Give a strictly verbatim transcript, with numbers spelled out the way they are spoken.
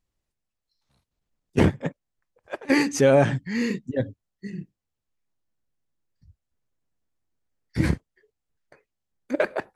Chưa. Chưa.